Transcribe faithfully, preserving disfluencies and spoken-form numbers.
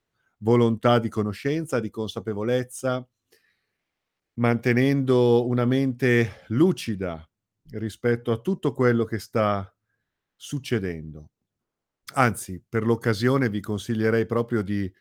volontà di conoscenza, di consapevolezza, mantenendo una mente lucida rispetto a tutto quello che sta succedendo. Anzi, per l'occasione vi consiglierei proprio di